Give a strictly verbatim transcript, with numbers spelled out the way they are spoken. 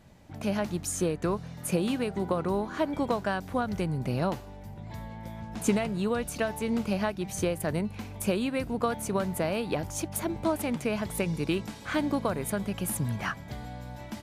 대학 입시에도 제이 외국어로 한국어가 포함되는데요. 지난 이월 치러진 대학 입시에서는 제이 외국어 지원자의 약 십삼 퍼센트의 학생들이 한국어를 선택했습니다.